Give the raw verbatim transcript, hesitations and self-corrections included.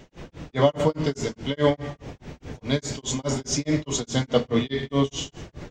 llevar fuentes de empleo con estos más de ciento sesenta proyectos